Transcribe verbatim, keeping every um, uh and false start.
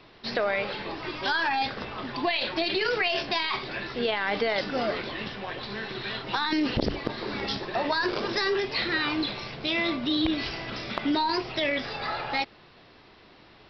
Story. Alright. Wait, did you erase that? Yeah, I did. Good. Um, once upon a time, there were these monsters that